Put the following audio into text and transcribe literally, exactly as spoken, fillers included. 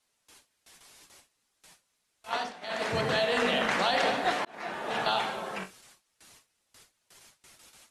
I had to put that in there, right? Uh,